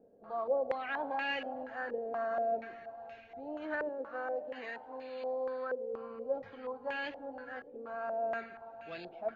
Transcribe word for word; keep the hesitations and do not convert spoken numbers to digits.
ووضعها للأنعام فيها فاكهة والنخل ذات الأكمام والحب